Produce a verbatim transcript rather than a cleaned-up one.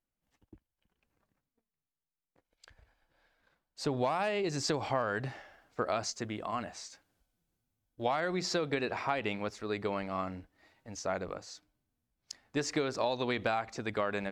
So why is it so hard for us to be honest? Why are we so good at hiding what's really going on inside of us? This goes all the way back to the Garden